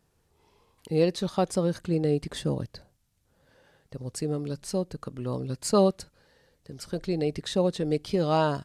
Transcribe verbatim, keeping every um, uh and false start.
הילד שלך צריך קלינאי תקשורת. אתם רוצים המלצות, תקבלו המלצות. אתם צריכים קלינאי תקשורת שמכירה